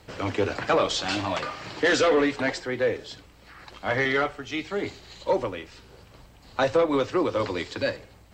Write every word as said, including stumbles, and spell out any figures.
Don't get up. Hello, Sam. How are you? Here's Overleaf next three days. I hear you're up for G three. Overleaf? I thought we were through with Overleaf today.